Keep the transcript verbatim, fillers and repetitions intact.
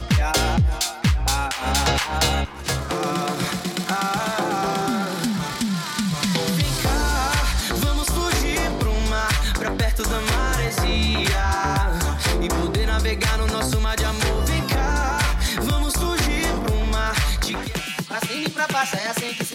É assim que